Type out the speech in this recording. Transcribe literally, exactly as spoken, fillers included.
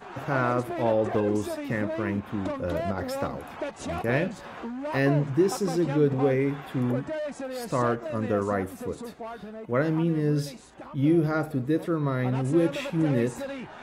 have all those camp rank to uh, maxed out, okay? And this is a good way to start on the right foot. What I mean is you have to determine which unit